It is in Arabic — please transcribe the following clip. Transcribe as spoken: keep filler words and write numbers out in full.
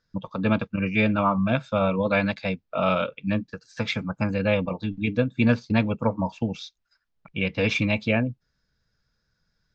متقدمة تكنولوجيا نوعا ما، فالوضع هناك هيبقى إن أنت تستكشف مكان زي ده هيبقى لطيف جدا. في ناس هناك بتروح مخصوص تعيش هناك يعني.